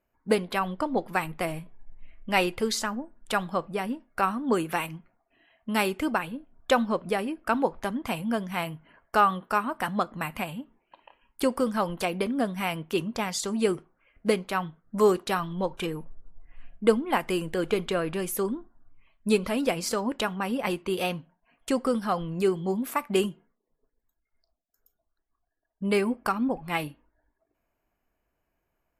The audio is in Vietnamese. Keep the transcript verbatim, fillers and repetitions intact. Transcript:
Bên trong có một vạn tệ. Ngày thứ sáu, trong hộp giấy có mười vạn. Ngày thứ bảy, trong hộp giấy có một tấm thẻ ngân hàng, còn có cả mật mã thẻ. Chu Cương Hồng chạy đến ngân hàng kiểm tra số dư. Bên trong vừa tròn một triệu. Đúng là tiền từ trên trời rơi xuống. Nhìn thấy dãy số trong máy a tê em, Chu Cương Hồng như muốn phát điên. Nếu có một ngày